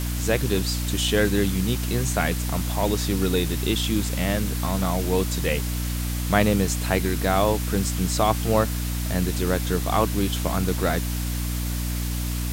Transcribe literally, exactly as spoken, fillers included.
executives to share their unique insights on policy-related issues and on our world today. My name is Tiger Gao, Princeton sophomore, and the Director of Outreach for undergrad